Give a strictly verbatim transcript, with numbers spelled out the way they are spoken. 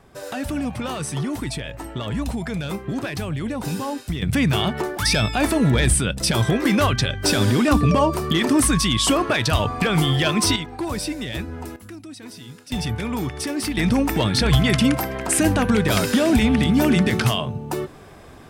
iPhone 六 Plus 优惠券，老用户更能五百兆流量红包免费拿。抢 iPhone 五 S， 抢红米 Note， 抢流量红包，联通四 G 双百兆，让你洋气过新年。更多详情，敬请登录江西联通网上营业厅，三 w 点幺零零幺零点 com。